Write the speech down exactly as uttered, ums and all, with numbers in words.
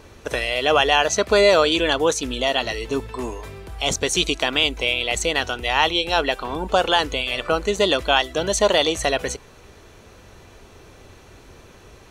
De Lovalar se puede oír una voz similar a la de Duck Gu, específicamente en la escena donde alguien habla con un parlante en el frontis del local donde se realiza la presentación.